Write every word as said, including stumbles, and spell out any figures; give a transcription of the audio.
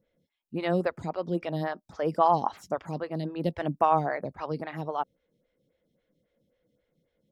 You know, they're probably going to play golf. They're probably going to meet up in a bar. They're probably going to have a lot